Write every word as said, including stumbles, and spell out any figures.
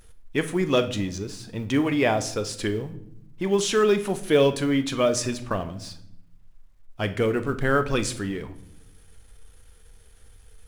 If we love Jesus and do what he asks us to, he will surely fulfill to each of us his promise. I go to prepare a place for you.